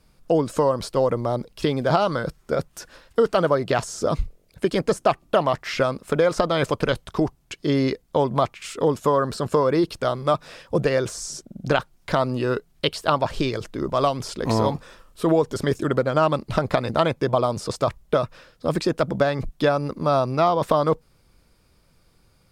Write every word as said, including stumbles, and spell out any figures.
Old Firm-stormen kring det här mötet, utan det var ju Gassa. Fick inte starta matchen, för dels hade han ju fått rött kort i Old, match, Old Firm som föregick denna, och dels drack han ju, han var helt ur balans liksom. Mm. Så Walter Smith gjorde bedömningen, nej men han kan inte, han är inte i balans att starta. Så han fick sitta på bänken, men nej, vad fan upp.